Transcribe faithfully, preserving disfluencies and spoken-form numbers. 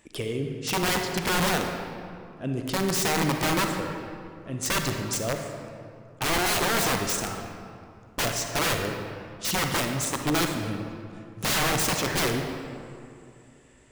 came, she wanted to go home. And the king sat him upon her, and said to himself, I will not lose her this time. But, however, she again slipped away from him. Thou in such a hurry.